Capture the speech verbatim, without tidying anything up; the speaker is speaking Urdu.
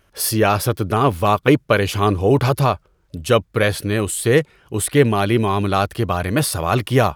سیاست داں واقعی پریشان ہو اٹھا تھا جب پریس نے اس سے اس کے مالی معاملات کے بارے میں سوال کیا۔